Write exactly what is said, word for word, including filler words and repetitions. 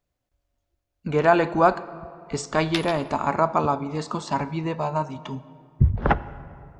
Geralekuak eskailera eta arrapala bidezko sarbide bada ditu.